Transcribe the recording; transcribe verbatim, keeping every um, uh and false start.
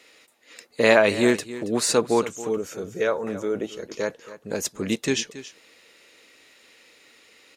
Er erhielt Berufsverbot, wurde für wehrunwürdig erklärt und als politisch